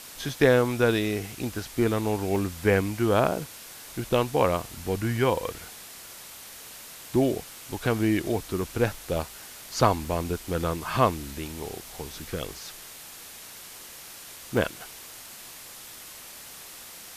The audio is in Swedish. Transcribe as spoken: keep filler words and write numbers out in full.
system där det inte spelar någon roll vem du är, utan bara vad du gör. Då, då kan vi återupprätta sambandet mellan handling och konsekvens. Men